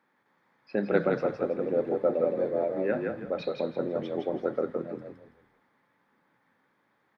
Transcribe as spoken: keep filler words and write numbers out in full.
Sempre he pensat que la millor època de la meva àvia va ser quan tenia uns copons de cartó.